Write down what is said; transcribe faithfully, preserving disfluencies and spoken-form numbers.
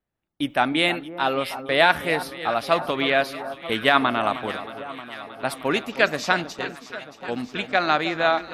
y también a los peajes a las autovías que llaman a la puerta. Las políticas de Sánchez complican la vida